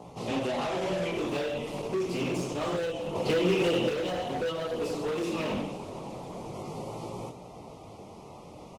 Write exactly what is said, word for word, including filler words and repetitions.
And the argument me to that Christians now that changing the data because of this policeman